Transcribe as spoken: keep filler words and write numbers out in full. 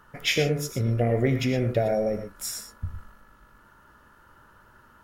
Actions in Norwegian dialects.